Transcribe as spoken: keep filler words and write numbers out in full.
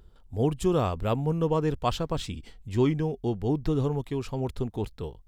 মৌর্যরা ব্রাহ্মণ্যবাদের পাশাপাশি জৈন ও বৌদ্ধধর্মকেও সমর্থন করত।